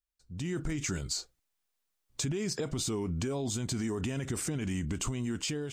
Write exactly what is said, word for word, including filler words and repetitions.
Dear patrons, today's episode delves into the organic affinity between your cherished